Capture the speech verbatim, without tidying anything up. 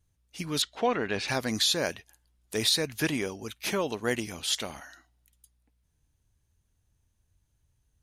He was quoted as having said, "They said video would kill the radio star."